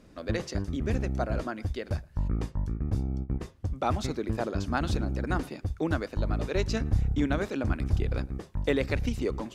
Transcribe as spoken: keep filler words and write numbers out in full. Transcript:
derecha y verde para la mano izquierda. Vamos a utilizar las manos en alternancia, una vez en la mano derecha y una vez en la mano izquierda. El ejercicio